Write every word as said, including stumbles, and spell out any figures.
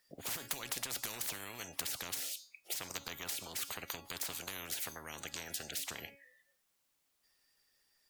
we're going to just go through and discuss some of the biggest, most critical bits of news from around the games industry.